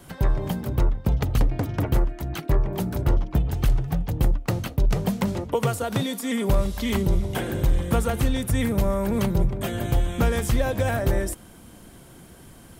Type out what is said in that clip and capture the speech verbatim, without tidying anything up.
Versatility won't kill me. Versatility won't wound me. Balenciaga, let's